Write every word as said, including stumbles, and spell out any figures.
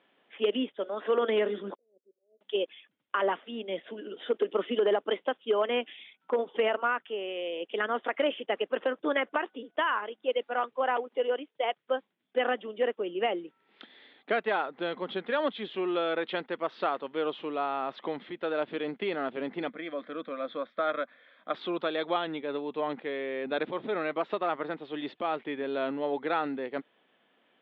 si è visto non solo nei risultati, ma anche alla fine sul, sotto il profilo della prestazione, conferma che, che la nostra crescita, che per fortuna è partita, richiede però ancora ulteriori step per raggiungere quei livelli. Katia, concentriamoci sul recente passato, ovvero sulla sconfitta della Fiorentina, una Fiorentina priva oltretutto della sua star assoluta Lia Guagni, che ha dovuto anche dare forfero. Non è bastata la presenza sugli spalti del nuovo grande